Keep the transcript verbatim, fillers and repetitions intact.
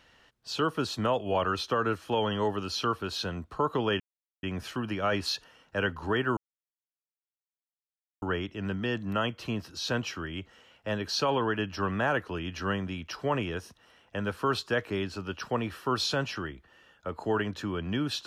Surface meltwater started flowing over the surface and percolating through the ice at a greater rate in the mid-nineteenth century and accelerated dramatically during the twentieth and the first decades of the twenty-first century, according to a new study